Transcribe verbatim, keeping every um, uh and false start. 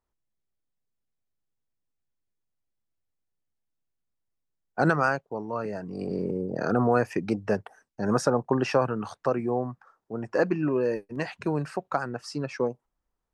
انا معاك والله يعني. انا موافق جدا. يعني مثلا كل شهر نختار يوم ونتقابل ونحكي ونفك عن نفسينا شوية.